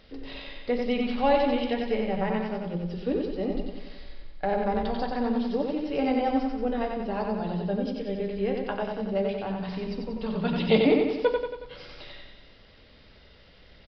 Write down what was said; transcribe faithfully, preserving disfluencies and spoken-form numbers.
Deswegen freue ich mich, dass wir in der Weihnachtsfolge jetzt zu fünf sind. Ähm, meine Tochter kann noch nicht so viel zu ihren Ernährungsgewohnheiten sagen, weil das über mich geregelt wird, aber ich bin sehr gespannt, was sie in Zukunft darüber denkt.